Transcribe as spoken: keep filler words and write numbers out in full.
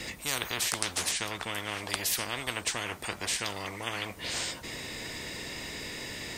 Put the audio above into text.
He had an issue with the shell going on these, so I'm going to try to put the shell on mine.